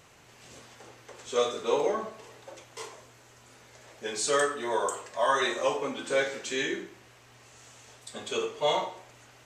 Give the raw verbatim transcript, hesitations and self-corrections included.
Shut the door. Insert your already open detector tube into the pump